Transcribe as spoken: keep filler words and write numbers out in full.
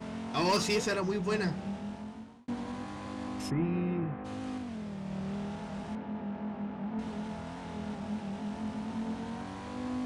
Oh, sí, esa era muy buena. Sí.